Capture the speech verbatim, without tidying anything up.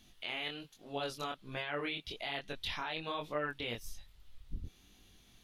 and was not married at the time of her death.